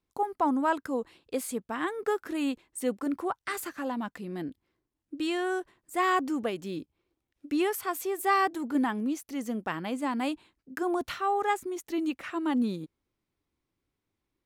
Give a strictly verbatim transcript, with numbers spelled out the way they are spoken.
Compound वालखौ एसेबां गोख्रै जोबगोनखौ आसा खालामाखैमोन! बेयो जादु बायदि! बेयो सासे जादुगोनां मिस्थ्रिजों बानायजानाय गोमोथाव राजमिस्ट्रिनि खामानि!